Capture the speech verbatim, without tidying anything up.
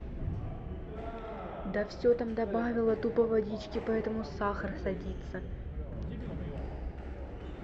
Да все там добавила тупо водички, поэтому сахар садится.